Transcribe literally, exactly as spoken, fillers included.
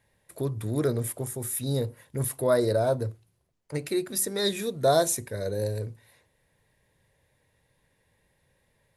Ficou dura, não ficou fofinha, não ficou airada. Eu queria que você me ajudasse, cara. É,